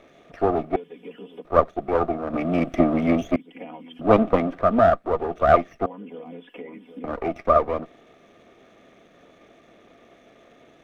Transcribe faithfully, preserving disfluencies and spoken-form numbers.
It's really good. It gives us the flexibility when we need to reuse these accounts. When things come up, whether it's ice storms or in this case, you know, H five N